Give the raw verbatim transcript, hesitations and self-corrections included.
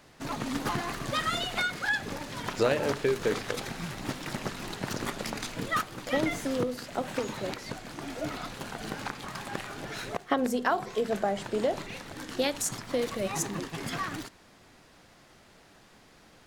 Sei ein Filmtext. Grenzenlos auf Filmtext. Haben Sie auch Ihre Beispiele? Jetzt Filmtexten.